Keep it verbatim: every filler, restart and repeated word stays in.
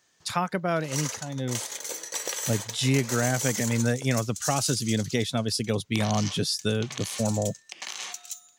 talk about any kind of like geographic? I mean, the you know the process of unification obviously goes beyond just the the formal